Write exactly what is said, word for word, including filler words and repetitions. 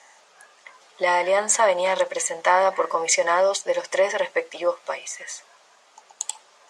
La alianza venía representada por comisionados de los tres respectivos países.